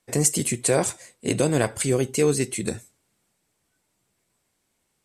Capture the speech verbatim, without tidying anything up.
Il est instituteur et donne la priorité aux études.